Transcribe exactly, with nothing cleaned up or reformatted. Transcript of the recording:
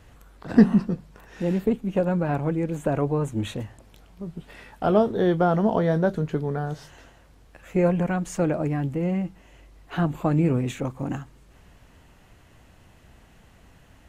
یعنی فکر می‌کردم به هر حال یه روز درا باز میشه. الان برنامه آینده‌تون چگونه است؟ خیال دارم سال آینده همخوانی رو اجرا کنم.